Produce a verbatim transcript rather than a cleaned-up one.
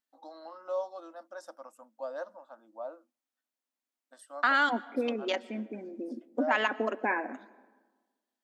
con un logo de una empresa, pero son cuadernos, al igual. Ah, ok, ya te entendí. O sea, la portada.